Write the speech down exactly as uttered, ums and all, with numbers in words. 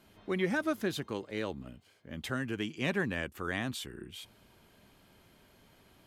When you have a physical ailment and turn to the internet for answers,